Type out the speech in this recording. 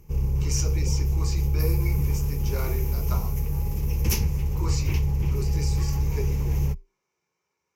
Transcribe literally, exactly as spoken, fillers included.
che sapesse così bene festeggiare il Natale. Così, lo stesso si dica di noi.